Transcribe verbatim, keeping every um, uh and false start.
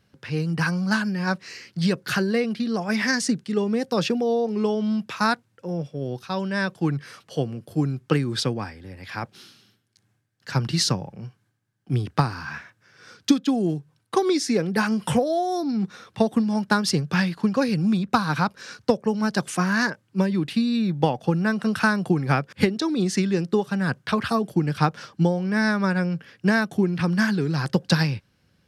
เพลงดังลั่นนะครับเหยียบคันเร่งที่หนึ่งร้อยห้าสิบกิโลเมตรต่อชั่วโมงลมพัดโอ้โหเข้าหน้าคุณผมคุณปลิวสวัยเลยนะครับคำที่สองหมีป่าจู่ๆก็มีเสียงดังโครมพอคุณมองตามเสียงไปคุณก็เห็นหมีป่าครับตกลงมาจากฟ้ามาอยู่ที่เบาะคนนั่งข้างๆคุณครับเห็นเจ้าหมีสีเหลืองตัวขนาดเท่าๆคุณนะครับมองหน้ามาทางหน้าคุณทำหน้าเหลือหลาตกใจ